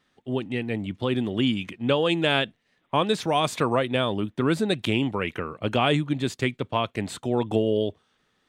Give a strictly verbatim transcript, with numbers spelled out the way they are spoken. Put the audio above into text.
when and you played in the league, knowing that on this roster right now, Luke, there isn't a game breaker, a guy who can just take the puck and score a goal